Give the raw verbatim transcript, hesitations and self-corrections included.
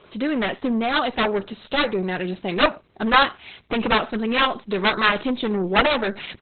to doing that. So now if I were to start doing that, I just say, nope, I'm not, think about something else, divert my attention, whatever.